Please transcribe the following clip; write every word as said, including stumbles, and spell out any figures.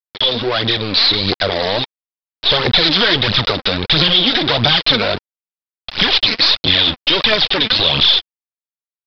who I didn't see at all. So because it's very difficult then. Because, I mean, you could go back to the fifties. Yeah, Joe Cat's pretty close.